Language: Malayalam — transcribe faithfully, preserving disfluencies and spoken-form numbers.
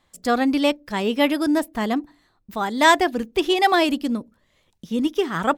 റെസ്റ്റോറന്റിലെ കൈകഴുകുന്ന സ്ഥലം വല്ലാതെ വൃത്തിഹീനമായിരിക്കുന്നു. എനിക്ക് അറപ്പ്.